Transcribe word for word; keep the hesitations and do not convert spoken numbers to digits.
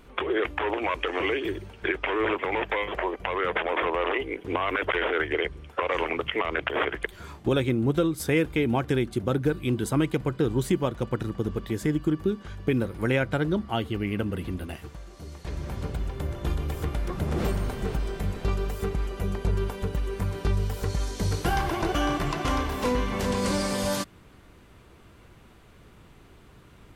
எப்போதும் மாற்றமில்லை. இப்போது உணவு பாதுகாப்பு மசோதாவில் நானே பேச இருக்கிறேன். பாராளுமன்றத்தில் நானே பேச இருக்கிறேன். உலகின் முதல் செயற்கை மாட்டிறைச்சி பர்கர் இன்று சமைக்கப்பட்டு ருசி பார்க்கப்பட்டிருப்பது பற்றிய செய்திக்குறிப்பு, பின்னர் விளையாட்டரங்கம் ஆகியவை இடம்பெறுகின்றன.